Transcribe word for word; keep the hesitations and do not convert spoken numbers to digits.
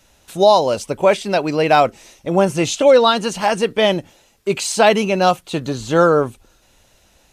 flawless. The question that we laid out in Wednesday's Storylines is, has it been exciting enough to deserve